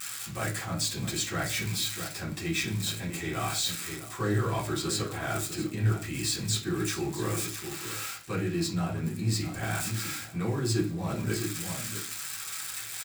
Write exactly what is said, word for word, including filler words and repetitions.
by constant distractions, temptations, and chaos. Prayer offers us a path to inner peace and spiritual growth, but it is not an easy path, nor is it one that